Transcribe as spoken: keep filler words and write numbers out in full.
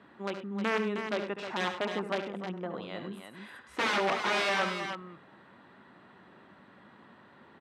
like millions, like the traffic is like in the millions. So, um,